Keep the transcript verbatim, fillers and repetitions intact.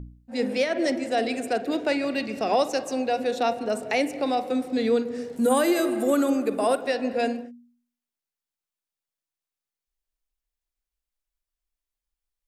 Wir werden in dieser Legislaturperiode die Voraussetzungen dafür schaffen, dass eins Komma fünf Millionen neue Wohnungen gebaut werden können.